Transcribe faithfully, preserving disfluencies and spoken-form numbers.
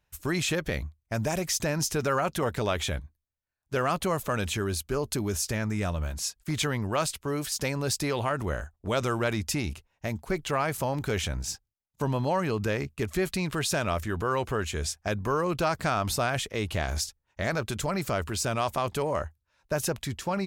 free shipping, and that extends to their outdoor collection. Their outdoor furniture is built to withstand the elements, featuring rust-proof stainless steel hardware, weather-ready teak, and quick-dry foam cushions. For Memorial Day, get fifteen percent off your Burrow purchase at burrow dot com slash acast and up to twenty-five percent off outdoor. That's up to twenty